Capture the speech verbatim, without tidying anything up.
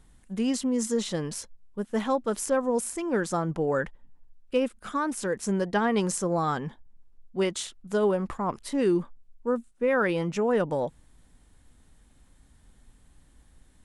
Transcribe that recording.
These musicians, with the help of several singers on board, gave concerts in the dining salon, which, though impromptu, were very enjoyable.